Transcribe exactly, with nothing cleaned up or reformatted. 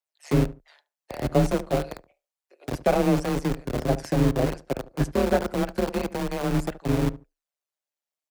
Sí, eh, con eso, con, los perros no sé si los gatos sean iguales, pero pues tú un gato con otro día y todo el día van a estar comiendo.